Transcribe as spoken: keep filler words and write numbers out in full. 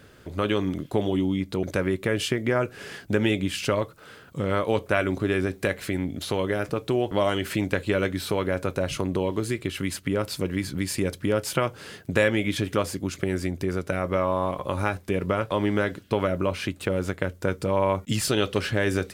nagyon komoly újító tevékenységgel, de mégiscsak ott állunk, hogy ez egy techfin szolgáltató, valami fintech jellegű szolgáltatáson dolgozik, és visz piac, vagy visz, visz ilyet piacra, de mégis egy klasszikus pénzintézet áll be a, a háttérbe, ami meg tovább lassítja ezeket, tehát a iszonyatos helyzet